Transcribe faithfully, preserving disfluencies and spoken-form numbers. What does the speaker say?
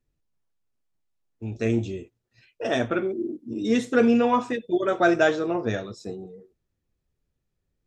Entendi. É, para mim, isso para mim não afetou na qualidade da novela, assim.